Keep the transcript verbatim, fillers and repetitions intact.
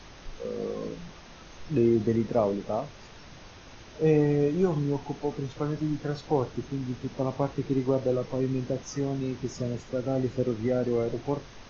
uh, de, dell'idraulica. E io mi occupo principalmente di trasporti, quindi tutta la parte che riguarda la pavimentazione, che siano stradali, ferroviarie o aeroportuali,